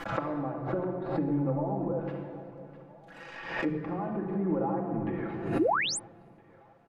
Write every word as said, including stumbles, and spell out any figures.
found myself singing along with. It's time to see what I can do.